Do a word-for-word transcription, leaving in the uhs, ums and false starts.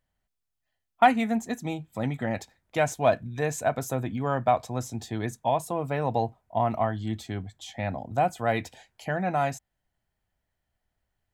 Hi, heathens, it's me, Flamey Grant. Guess what? This episode that you are about to listen to is also available on our YouTube channel. That's right, Karen and I